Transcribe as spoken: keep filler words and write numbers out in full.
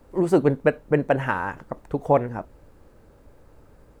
รู้สึกเป็นเป็นปัญหากับทุกคนครับ